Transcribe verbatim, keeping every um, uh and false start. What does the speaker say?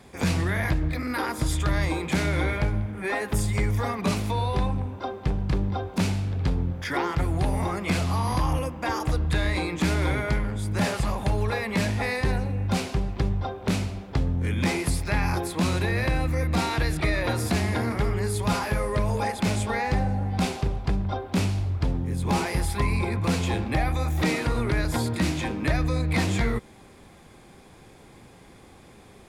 Recognize a stranger, it's you from before. Trying to warn you all about the dangers. There's a hole in your head. At least that's what everybody's guessing. It's why you're always misread. It's why you sleep but you never feel rested. You never get your